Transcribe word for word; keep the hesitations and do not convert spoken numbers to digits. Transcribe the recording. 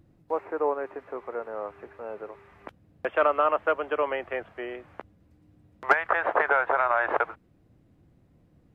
West one eighteen two, Korean Air six nine zero. Channel nine seven zero, maintain speed. Maintain speed, Channel nine seven.